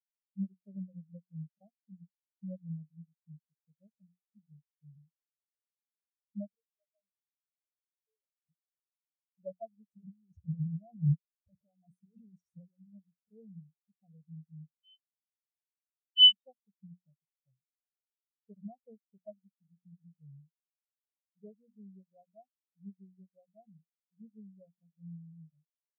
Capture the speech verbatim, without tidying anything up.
нарисованного блеклыми красками, медленно движущимися сюжетом и действиями. Смотреть глазами я так затянулась под одеялом, пока она свирилась в своем необустроенном и холодном гнезде. Сейчас коснусь это. Пернатая все так же сидит на движении. Я вижу ее глаза, вижу ее глазами, вижу ее отражение мира.